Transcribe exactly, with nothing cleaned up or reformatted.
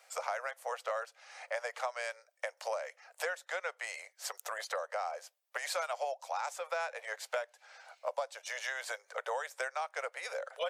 the high-ranked four stars, and they come in and play. There's going to be some three-star guys, but you sign a whole class of that, and you expect a bunch of Jujus and Odoris, they're not going to be there. What